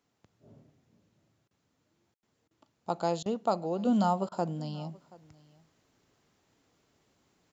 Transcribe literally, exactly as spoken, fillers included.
покажи погоду на выходные